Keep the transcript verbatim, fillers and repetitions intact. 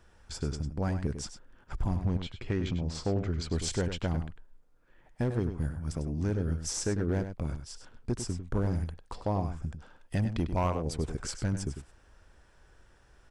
and blankets, upon which occasional soldiers were stretched out. Everywhere was a litter of cigarette butts, bits of bread, cloth, and empty bottles with expensive